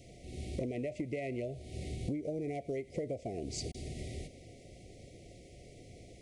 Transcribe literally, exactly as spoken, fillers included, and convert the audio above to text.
and my nephew Daniel, we own and operate Craigle Farms.